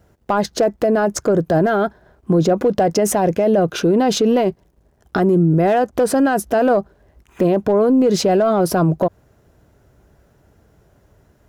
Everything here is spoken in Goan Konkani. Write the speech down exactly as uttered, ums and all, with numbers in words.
पाश्चात्य नाच करतना म्हज्या पुताचें सारकें लक्षूय नाशिल्लें आनी मेळत तसो नाचतालो तें पळोवन निर्शेलों हांव सामको.